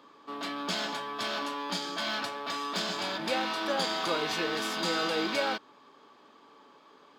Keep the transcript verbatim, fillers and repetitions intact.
Я такой же смелый, я